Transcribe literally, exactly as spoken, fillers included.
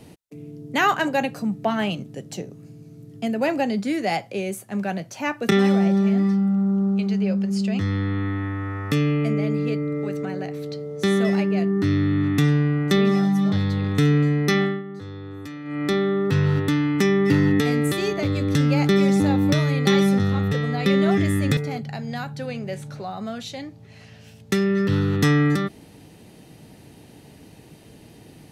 Now I'm going to combine the two. And the way I'm going to do that is I'm going to tap with my right hand into the open string and then hit with my left. So I get three notes, one, two, three. And see that you can get yourself really nice and comfortable. Now you're noticing I'm not doing this claw motion.